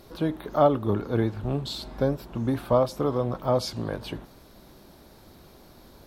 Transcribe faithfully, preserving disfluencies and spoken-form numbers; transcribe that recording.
Symmetric algorithms tend to be faster than asymmetric.